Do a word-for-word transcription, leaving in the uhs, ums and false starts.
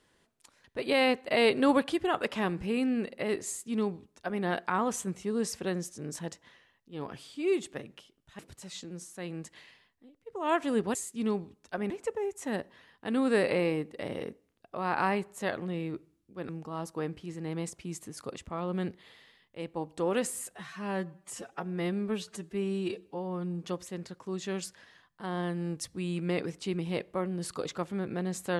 But yeah, uh, no, we're keeping up the campaign. It's, you know, I mean, uh, Alison Thewlis, for instance, had, you know, a huge big petitions signed. People are really, what's, you know, I mean, right about it. I know that uh, uh, well, I certainly went from Glasgow M Ps and M S Ps to the Scottish Parliament. Uh, Bob Doris had a members debate on job centre closures, and we met with Jamie Hepburn, the Scottish Government Minister,